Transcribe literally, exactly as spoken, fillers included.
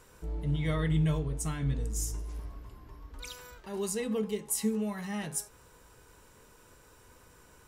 And you already know what time it is. I was able to get two more hats.